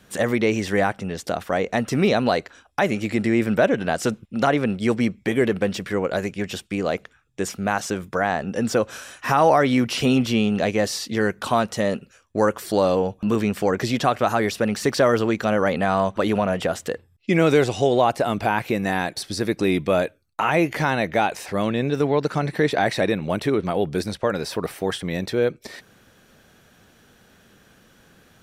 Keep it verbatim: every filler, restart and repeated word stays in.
It's every day he's reacting to stuff, right? And to me, I'm like, I think you can do even better than that. So not even you'll be bigger than Ben Shapiro. I think you'll just be like this massive brand. And so how are you changing, I guess, your content workflow moving forward? Because you talked about how you're spending six hours a week on it right now, but you want to adjust it. You know, there's a whole lot to unpack in that specifically, but I kind of got thrown into the world of content creation. Actually, I didn't want to. It was my old business partner that sort of forced me into it.